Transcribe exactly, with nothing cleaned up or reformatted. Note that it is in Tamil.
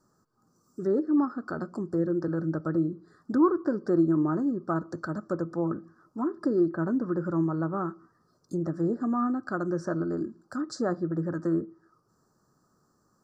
வேகமாக கடக்கும் பேருந்தில் இருந்தபடி தூரத்தில் தெரியும் மலையை பார்த்து கடப்பது போல் வாழ்க்கையை கடந்து விடுகிறோம் அல்லவா? இந்த வேகமான கடந்து செல்லலில் காட்சியாகி விடுகிறது